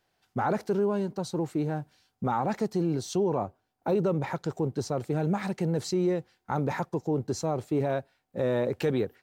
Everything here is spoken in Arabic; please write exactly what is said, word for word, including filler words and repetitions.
معركة الرواية انتصروا فيها، معركة الصورة أيضا بحققوا انتصار فيها، المعركة النفسية عم بحققوا انتصار فيها كبير.